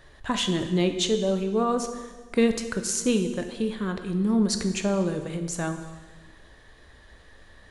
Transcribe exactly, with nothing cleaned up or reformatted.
Passionate of nature though he was, Gertie could see that he had enormous control over himself.